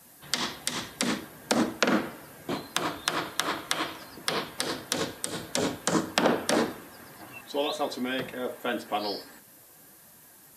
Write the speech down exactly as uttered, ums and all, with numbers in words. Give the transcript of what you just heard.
So that's how to make a fence panel.